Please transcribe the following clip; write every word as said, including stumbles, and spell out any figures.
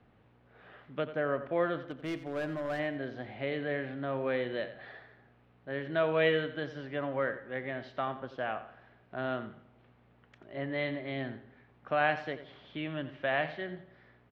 But the report of the people in the land is, hey, there's no way that, there's no way that this is going to work. They're going to stomp us out. Um, and then in classic human fashion,